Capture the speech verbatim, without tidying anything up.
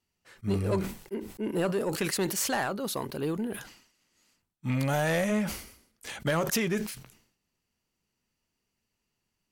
Mm. Och, ni hade åkt liksom inte släde och sånt, eller gjorde ni det? Nej, men jag har tidigt